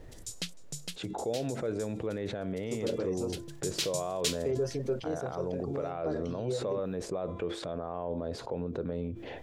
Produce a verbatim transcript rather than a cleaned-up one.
de como fazer um planejamento pessoal, né, a, a longo prazo, não só nesse lado profissional, mas como também